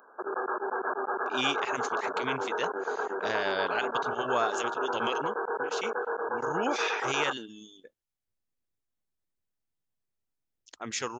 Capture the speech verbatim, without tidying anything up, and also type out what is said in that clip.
إيه، إحنا مش متحكمين في ده. آآ العقل الباطن هو زي ما تقولوا ضميرنا، ماشي، والروح هي ال مش الر